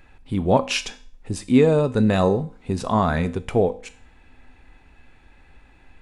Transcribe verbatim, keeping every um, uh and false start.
He watched, his ear the knell, his eye the torch.